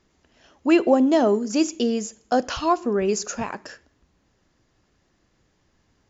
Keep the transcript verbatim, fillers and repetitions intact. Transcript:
We all know this is a tough race track.